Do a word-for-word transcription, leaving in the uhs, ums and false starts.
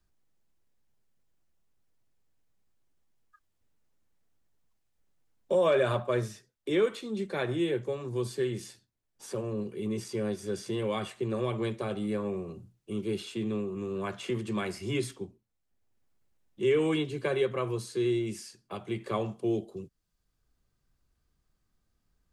Olha, rapaz, eu te indicaria, como vocês são iniciantes assim, eu acho que não aguentariam investir num, num ativo de mais risco. Eu indicaria para vocês aplicar um pouco